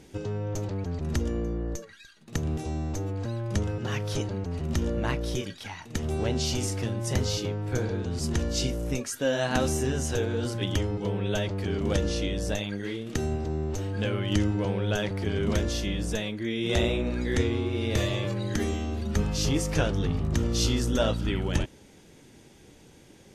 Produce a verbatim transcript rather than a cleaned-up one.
My kitten, my kitty cat, when she's content she purrs. She thinks the house is hers, but you won't like her when she's angry. No, you won't like her when she's angry, angry, angry. She's cuddly, she's lovely when